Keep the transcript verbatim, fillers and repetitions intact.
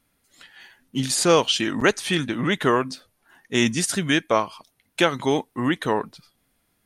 Il sort chez Redfield Records et est distribué par Cargo Records.